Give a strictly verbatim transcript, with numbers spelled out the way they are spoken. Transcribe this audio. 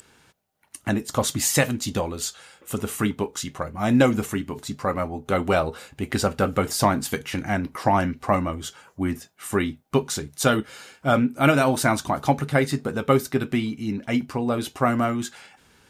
And it's cost me seventy dollars for the free Booksy promo. I know the free Booksy promo will go well because I've done both science fiction and crime promos with free Booksy. So um, I know that all sounds quite complicated, but they're both going to be in April, those promos.